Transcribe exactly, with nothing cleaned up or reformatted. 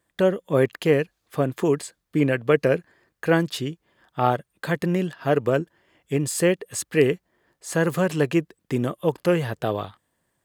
Doctor ᱳᱭᱮᱴᱠᱮᱨ ᱯᱷᱟᱱᱯᱷᱩᱰᱚᱥ ᱚᱤᱱᱟᱴ ᱵᱟᱨᱟᱴ ᱠᱨᱟᱧᱡᱤ ᱟᱨ ᱠᱷᱟᱴᱱᱤᱞ herbal insect spray ᱥᱟᱨᱵᱷᱟᱨ ᱞᱟᱹᱜᱤᱛ ᱛᱤᱱᱟᱹᱜ ᱚᱠᱛᱮᱭ ᱦᱟᱛᱟᱣᱟ ?